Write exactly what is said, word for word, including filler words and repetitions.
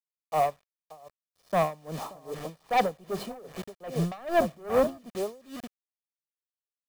of, of Psalm one hundred seven, because here, because like my ability, ability